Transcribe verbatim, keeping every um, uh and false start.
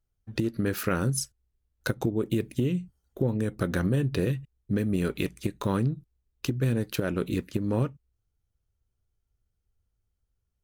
dit me France ka kubo itgi kwonge pagamente me miyo itgi kony ki bene cwalo itgi mot.